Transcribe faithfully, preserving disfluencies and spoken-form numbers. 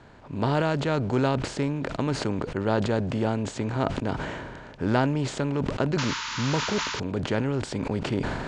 ꯃꯍꯥꯔꯥꯖꯥ ꯒꯨꯂꯥꯕ ꯁꯤꯡ ꯑꯃꯁꯨꯡ ꯔꯥꯖꯥ ꯙ꯭ꯌꯥꯟ ꯁꯤꯡꯍꯅ ꯂꯥꯟꯃꯤ ꯁꯪꯂꯨꯞ ꯑꯗꯨꯒꯤ ꯃꯀꯣꯛ ꯊꯣꯡꯕ ꯖꯦꯅꯔꯦꯜꯁꯤꯡ ꯑꯣꯏꯈꯤ꯫